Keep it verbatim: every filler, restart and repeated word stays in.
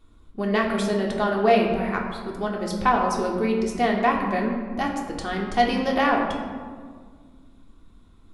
When Nackerson had gone away, perhaps, with one of his pals who agreed to stand back of him, that's the time Teddy lit out.